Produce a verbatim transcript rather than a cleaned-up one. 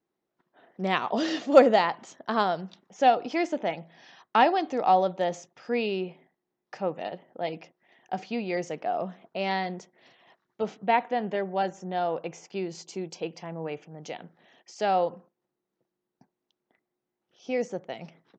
now for that. Um, so here's the thing. I went through all of this pre-COVID, like a few years ago. And bef- back then there was no excuse to take time away from the gym. So here's the thing.